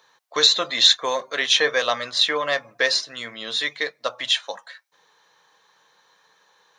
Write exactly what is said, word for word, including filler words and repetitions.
Questo disco riceve la menzione "Best New Music" da Pitchfork.